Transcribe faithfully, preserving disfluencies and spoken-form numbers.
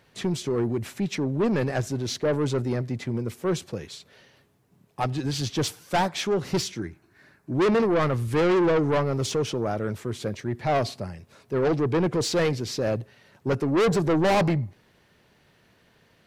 tomb story would feature women as the discoverers of the empty tomb in the first place. I'm just, this is just factual history. Women were on a very low rung on the social ladder in first century Palestine. There are old rabbinical sayings that said, let the words of the law be